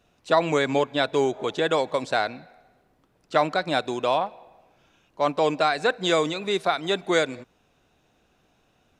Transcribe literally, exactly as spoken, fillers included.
Trong mười một nhà tù của chế độ Cộng sản, trong các nhà tù đó còn tồn tại rất nhiều những vi phạm nhân quyền.